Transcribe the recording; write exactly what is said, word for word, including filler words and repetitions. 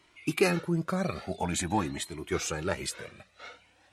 Ikään kuin karhu olisi voimistellut jossain lähistöllä.